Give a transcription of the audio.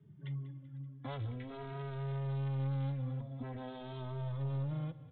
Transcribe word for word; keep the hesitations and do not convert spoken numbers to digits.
أهل